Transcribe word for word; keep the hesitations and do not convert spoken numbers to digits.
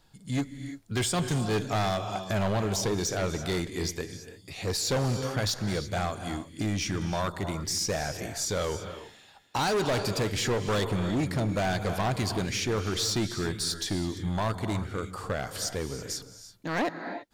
You, there's something that, uh, and I wanted to say this out of the gate, is that has so impressed me about you is your marketing savvy. So I would like to take a short break, and when we come back, Avanti's going to share her secrets to marketing her craft. Stay with us. All right.